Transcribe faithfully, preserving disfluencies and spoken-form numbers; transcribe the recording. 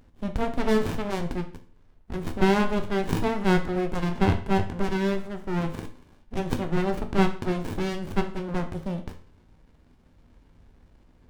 He took it as she meant it, and smiled at her so happily that I thought that better of her voice when she rose abruptly, saying something about the heat.